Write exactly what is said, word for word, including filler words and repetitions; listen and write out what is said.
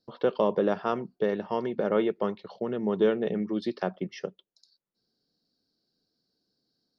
پاسخ قابل حمل به الهامی برای بانک خون مدرن امروزی تبدیل شد.